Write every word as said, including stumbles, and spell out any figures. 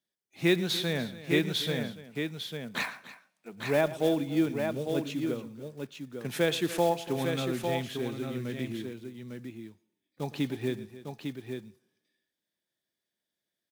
Hidden sin, hidden sin, hidden sin. It'll grab hold of you and grab won't let you go. Won't let you go. Confess your faults to one another, James says, that you may be healed. Don't keep it hidden. Don't keep it hidden.